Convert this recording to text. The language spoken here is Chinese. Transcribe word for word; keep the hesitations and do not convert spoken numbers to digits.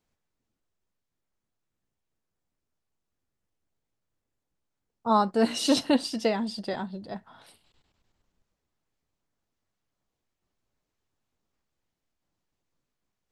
哦，对，是是这样，是这样，是这样。